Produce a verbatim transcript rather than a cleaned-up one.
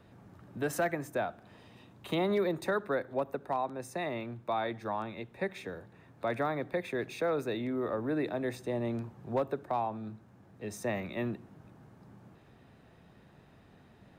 The second step, can you interpret what the problem is saying by drawing a picture? By drawing a picture, it shows that you are really understanding what the problem is saying. And